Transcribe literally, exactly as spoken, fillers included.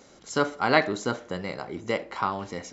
surf I like to surf the net lah if that counts as